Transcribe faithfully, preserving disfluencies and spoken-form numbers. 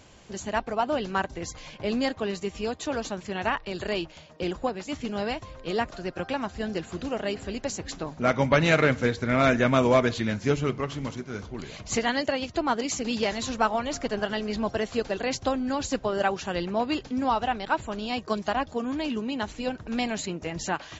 será aprobado el martes. El miércoles dieciocho lo sancionará el rey. El jueves diecinueve, el acto de proclamación del futuro rey Felipe sexto. La compañía Renfe estrenará el llamado AVE silencioso el próximo siete de julio. Será en el trayecto Madrid-Sevilla. En esos vagones, que tendrán el mismo precio que el resto, no se podrá usar el móvil, no habrá megafonía y contará con una iluminación menos intensa.